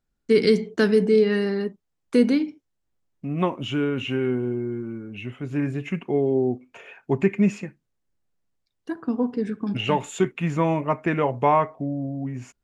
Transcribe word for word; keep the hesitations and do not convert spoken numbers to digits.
Et tu avais des euh, T D? Non, je, je, je faisais les études aux, aux techniciens. D'accord, ok, je comprends. Genre ceux qui ont raté leur bac ou ils